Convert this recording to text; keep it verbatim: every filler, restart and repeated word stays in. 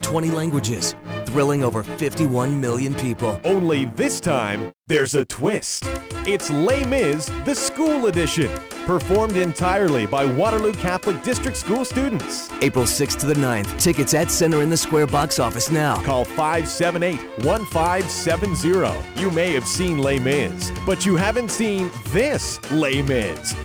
twenty languages, thrilling over fifty-one million people. Only this time, there's a twist. It's Les Mis, the School Edition, performed entirely by Waterloo Catholic District School students. April sixth to the ninth. Tickets at Center in the Square box office now. Call five seven eight, one five seven zero. You may have seen Les Mis, but you haven't seen this Les Mis.